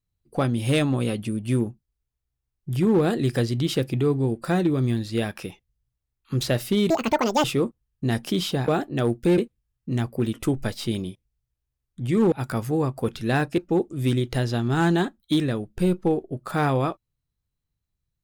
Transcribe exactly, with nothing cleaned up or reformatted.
kwa mihemo ya juu juu. Jua likazidisha kidogo ukali wa mionzi yake. Msafiri akatoka na jasho na kisha na upepo na kulitupa chini. Jua akavua koti lake, vilitazamana ila upepo ukawa